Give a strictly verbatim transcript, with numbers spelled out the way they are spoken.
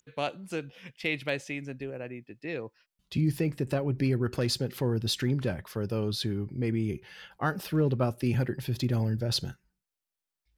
buttons and change my scenes and do what I need to do. Do you think that that would be a replacement for the Stream Deck for those who maybe aren't thrilled about the one hundred fifty dollars investment?